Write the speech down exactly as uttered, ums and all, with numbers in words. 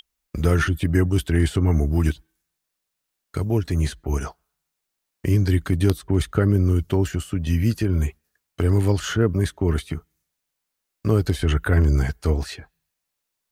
Дальше тебе быстрее самому будет. Кобольд и не спорил. Индрик идет сквозь каменную толщу с удивительной, прямо волшебной скоростью. Но это все же каменная толща.